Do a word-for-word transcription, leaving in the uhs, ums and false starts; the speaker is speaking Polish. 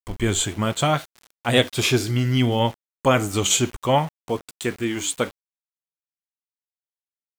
po pierwszych meczach, a jak to się zmieniło bardzo szybko, pod kiedy już tak